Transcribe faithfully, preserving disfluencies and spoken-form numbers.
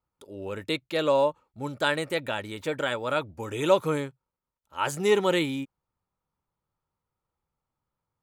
Overtake केलो म्हूण ताणें त्या गाडयेच्या ड्रायव्हराक बडयलो खंय. आजनेर मरे ही.